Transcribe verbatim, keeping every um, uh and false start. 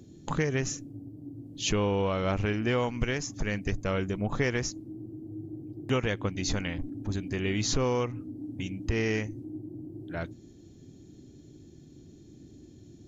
mujeres. Yo agarré el de hombres, frente estaba el de mujeres. Lo reacondicioné, puse un televisor, pinté la